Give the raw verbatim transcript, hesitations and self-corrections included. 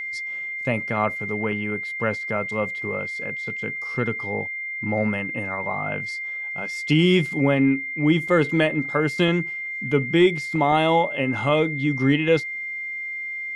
Thank God for the way you expressed God's love to us at such a critical moment in our lives. Uh, Steve, when we first met in person, the big smile and hug you greeted us